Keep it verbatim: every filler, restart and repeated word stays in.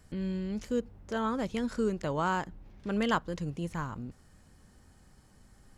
อืมคือจะนอนตั้งแต่เที่ยงคืนแต่ว่ามันไม่หลับจนถึงตีสาม